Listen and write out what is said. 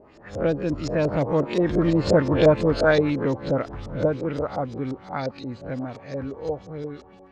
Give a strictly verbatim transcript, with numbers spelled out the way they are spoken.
ፕሬዝደንት ሳፖርት ሚኒስተር ጉዳያት ወፃኢ ዶክተር በድር አብዱል ዓጢ ዝተመርሐ ልኡኽ